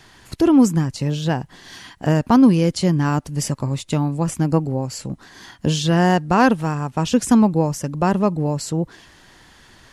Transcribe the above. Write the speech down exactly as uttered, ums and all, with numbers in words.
w którym uznacie, że panujecie nad wysokością własnego głosu, że barwa waszych samogłosek, barwa głosu